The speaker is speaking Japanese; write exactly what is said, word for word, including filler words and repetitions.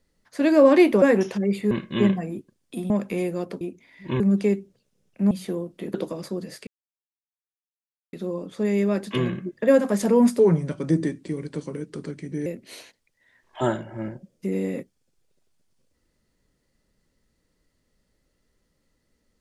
それが悪いと、いわゆる大衆恋愛の映画とか、向けの印象ということがそうですけど、それはちょっと、うん、あれはなんかシャロン・ストーンになんか出てって言われたからやっただけで、はいはい。で、